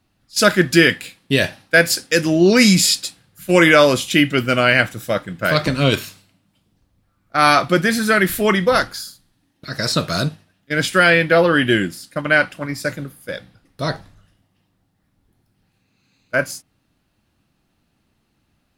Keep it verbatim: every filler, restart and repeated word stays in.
suck a dick. Yeah. That's at least forty dollars cheaper than I have to fucking pay. Fucking oath. Uh, but this is only forty bucks. Okay, that's not bad. In Australian dollary dudes. Coming out twenty-second of February. Fuck. That's...